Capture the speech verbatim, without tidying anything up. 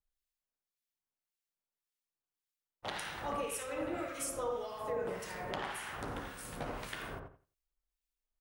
Okay, so we're going to do a really slow walkthrough of the entire class.